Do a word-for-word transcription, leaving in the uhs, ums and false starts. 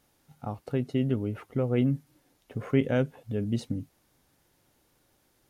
are treated with chlorine to free up the bismuth.